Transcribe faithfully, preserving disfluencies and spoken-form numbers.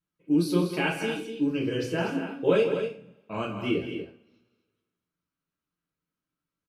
Uso casi universal hoy en día.